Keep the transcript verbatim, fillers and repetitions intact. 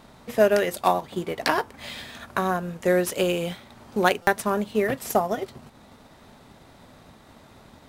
photo is all heated up. Um, there's a light that's on here. It's solid.